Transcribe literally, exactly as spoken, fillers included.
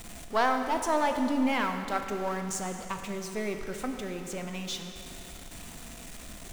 Well, that's all I can do now, Doctor Warren said after his very perfunctory examination.